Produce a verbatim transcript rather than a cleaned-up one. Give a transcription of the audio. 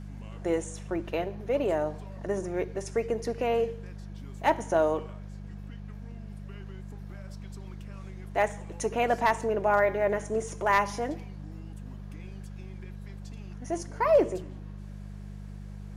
this freaking video, this this freaking two K episode. That's Tequila passing me the ball right there, and that's me splashing. This is crazy.